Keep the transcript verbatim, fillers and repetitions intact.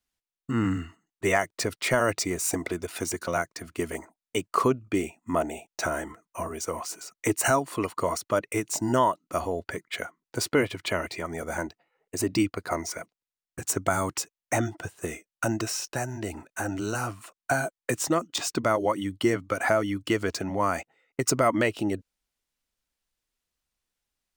Hmm. The act of charity is simply the physical act of giving. It could be money, time, or resources. It's helpful, of course, but it's not the whole picture. The spirit of charity, on the other hand, is a deeper concept. It's about empathy, understanding, and love. Uh, it's not just about what you give, but how you give it and why. It's about making a